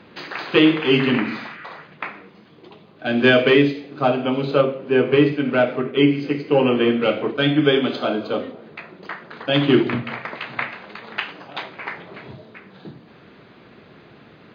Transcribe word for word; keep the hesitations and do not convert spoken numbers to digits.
state agents, and they are based, Khalid Mahmood sir, they are based in Bradford, eighty-six Toller Lane, Bradford. Thank you very much, Khalid sir. Thank you.